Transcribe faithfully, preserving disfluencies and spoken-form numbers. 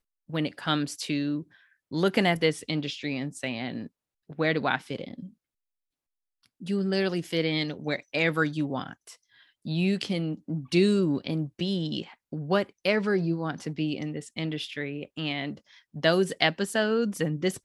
when it comes to looking at this industry and saying, where do I fit in? You literally fit in wherever you want. You can do and be whatever you want to be in this industry. And those episodes and this